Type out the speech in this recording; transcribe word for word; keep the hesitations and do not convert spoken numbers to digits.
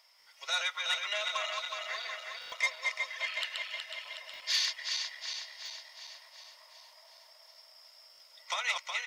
Without everything in that money. Funny, funny.